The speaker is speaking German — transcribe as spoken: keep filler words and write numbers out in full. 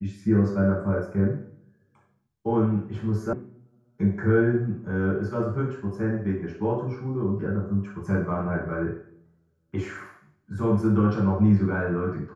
ich sie aus Rheinland-Pfalz kenne. Und ich muss sagen, in Köln, äh, es war so fünfzig Prozent wegen der Sporthochschule und die anderen fünfzig Prozent waren halt, weil ich sonst in Deutschland noch nie so geile Leute getroffen habe.